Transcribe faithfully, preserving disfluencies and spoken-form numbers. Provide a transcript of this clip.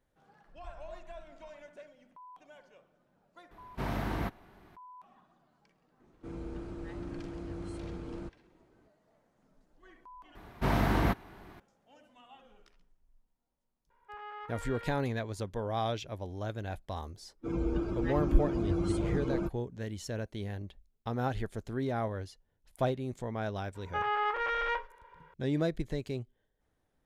What? All these guys are enjoying entertainment. You f***ed the matchup. Great. Now, if you were counting, that was a barrage of eleven F-bombs. But more importantly, did you hear that quote that he said at the end? I'm out here for three hours fighting for my livelihood. Now, you might be thinking,